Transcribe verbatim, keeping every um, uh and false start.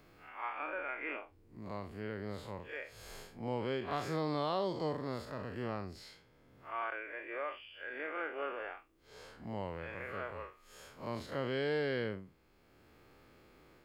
No, ¿has donado tornes aquí abans? Ah, jo, jo recordo ja. Molt bé, perfecte. Doncs que bé...